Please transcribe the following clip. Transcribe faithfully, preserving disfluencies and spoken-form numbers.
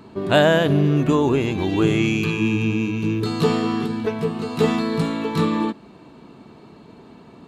and going away.